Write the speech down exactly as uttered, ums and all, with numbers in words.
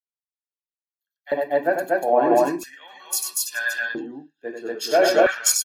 At, at that point, they almost tell you that the treasure